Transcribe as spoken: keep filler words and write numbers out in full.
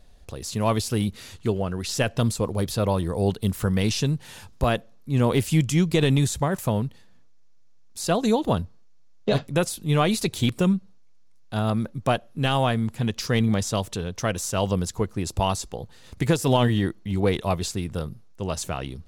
place. You know, obviously you'll want to reset them so it wipes out all your old information. But, you know, if you do get a new smartphone, sell the old one. Yeah. Like that's, you know, I used to keep them. Um, but now I'm kind of training myself to try to sell them as quickly as possible, because the longer you, you wait, obviously the, the less value